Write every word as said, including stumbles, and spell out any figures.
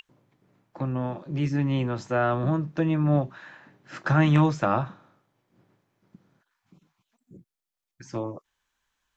このディズニーのさ、もう本当にもう不寛容さ。そう。